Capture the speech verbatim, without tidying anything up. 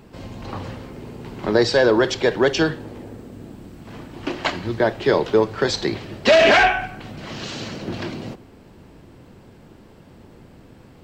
Well, they say the rich get richer. And who got killed? Bill Christie. Get him!